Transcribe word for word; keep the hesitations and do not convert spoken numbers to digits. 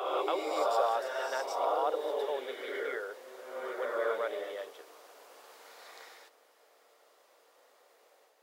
out the exhaust, and that's the audible tone that we hear when we're running the engine.